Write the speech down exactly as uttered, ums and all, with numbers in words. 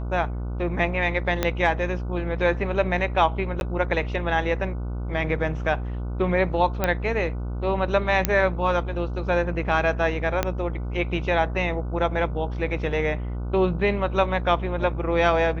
था, तो महंगे महंगे पेन लेके आते थे स्कूल में। तो ऐसे मतलब मैंने काफी मतलब पूरा कलेक्शन बना लिया था महंगे पेन्स का, तो मेरे बॉक्स में रखे थे। तो मतलब मैं ऐसे बहुत अपने दोस्तों के साथ ऐसे दिखा रहा था, ये कर रहा था, तो एक टीचर आते हैं, वो पूरा मेरा बॉक्स लेके चले गए। तो उस दिन मतलब मैं काफी मतलब रोया होया